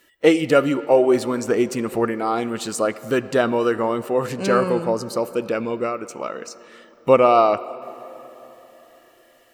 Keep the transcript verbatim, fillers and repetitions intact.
A E W always wins the eighteen to forty-nine, which is like the demo they're going for. Jericho mm. calls himself the demo god. It's hilarious. But uh,